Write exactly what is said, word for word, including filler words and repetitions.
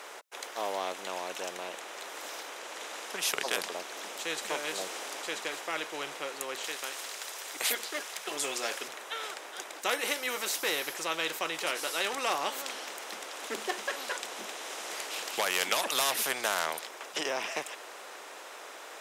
Oh, I have no idea, mate. Pretty sure he did. Cheers, Curtis. Cheers, Curtis. Valuable input as always. Cheers, mate. Doors always open. Don't hit me with a spear because I made a funny joke. Look, they all laugh. Well, you're not laughing now. Yeah.